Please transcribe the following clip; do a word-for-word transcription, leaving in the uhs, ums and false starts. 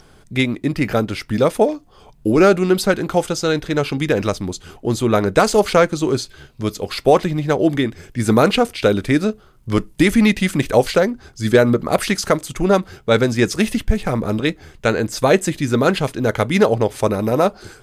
gegen integrante Spieler vor, oder du nimmst halt in Kauf, dass du deinen Trainer schon wieder entlassen musst. Und solange das auf Schalke so ist, wird es auch sportlich nicht nach oben gehen. Diese Mannschaft, steile These, wird definitiv nicht aufsteigen. Sie werden mit dem Abstiegskampf zu tun haben, weil wenn sie jetzt richtig Pech haben, André, dann entzweit sich diese Mannschaft in der Kabine auch noch voneinander,